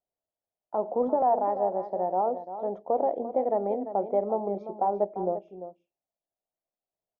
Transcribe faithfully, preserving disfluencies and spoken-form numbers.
El curs de la Rasa de Cererols transcorre íntegrament pel terme municipal de Pinós.